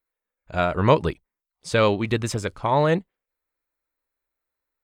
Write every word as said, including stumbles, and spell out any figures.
uh, remotely. So we did this as a call-in.